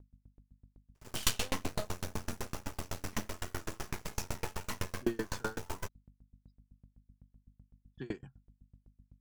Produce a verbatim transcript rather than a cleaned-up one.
Sí, exacto. Sí.